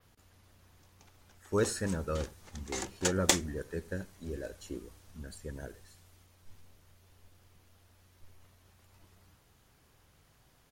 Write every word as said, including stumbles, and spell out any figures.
Fue senador, dirigió la Biblioteca y el Archivo Nacionales.